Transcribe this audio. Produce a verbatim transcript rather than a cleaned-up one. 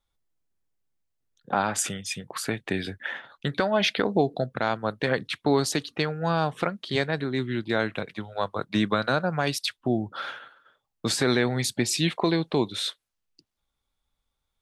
Ah, sim, sim, com certeza. Então acho que eu vou comprar, mano. Tem- tipo, eu sei que tem uma franquia, né, de livro diário da- de uma ba- de banana, mas tipo, você lê um específico ou leu todos?